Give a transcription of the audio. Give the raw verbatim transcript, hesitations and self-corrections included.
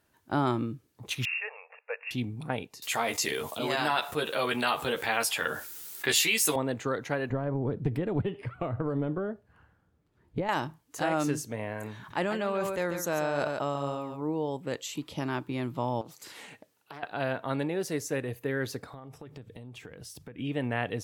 Um, she shouldn't, but she might try to. I yeah. would not put. I would not put it past her because she's the one that dr- tried to drive away the getaway car. Remember? Yeah, Texas um, man. I don't, I don't know, know if, if there's, there's a, a, a rule that she cannot be involved. Uh, on the news, they said if there is a conflict of interest, but even that is